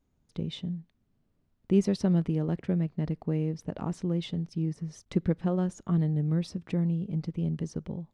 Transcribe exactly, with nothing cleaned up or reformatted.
station. These are some of the electromagnetic waves that Oscillations uses to propel us on an immersive journey into the invisible.